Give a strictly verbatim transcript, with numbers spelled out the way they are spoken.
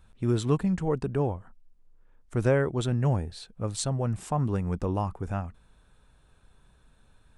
He was looking toward the door, for there was a noise of someone fumbling with the lock without.